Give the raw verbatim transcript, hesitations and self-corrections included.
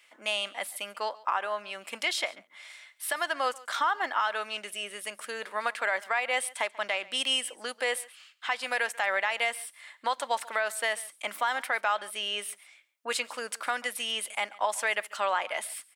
name a single autoimmune condition. Some of the most common autoimmune diseases include rheumatoid arthritis, type one diabetes, lupus, Hashimoto's thyroiditis, multiple sclerosis, inflammatory bowel disease, which includes Crohn's disease, and ulcerative colitis.